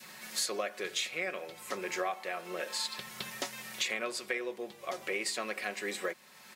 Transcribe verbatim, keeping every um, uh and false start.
Select a channel from the drop-down list. Channels available are based on the country's regulation.